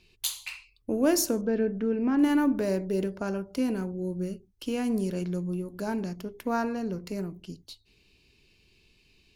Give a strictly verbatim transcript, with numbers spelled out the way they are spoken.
Uweso obedo dul ma neno ber bedo pa lutino awobe ki anyira i lobo Uganda tutwale lutino kic.